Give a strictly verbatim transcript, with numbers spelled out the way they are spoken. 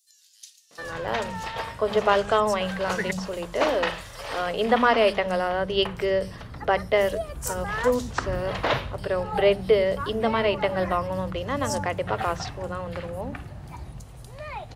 அதனால கொஞ்சம் பல்காகவும் வாங்கிக்கலாம் அப்படின்னு சொல்லிட்டு இந்த மாதிரி ஐட்டங்கள், அதாவது எக்கு, பட்டர், ஃப்ரூட்ஸு, அப்புறம் ப்ரெட்டு, இந்த மாதிரி ஐட்டங்கள் வாங்கணும் அப்படின்னா நாங்கள் கண்டிப்பாக காஸ்ட்கோ தான் வந்துடுவோம்.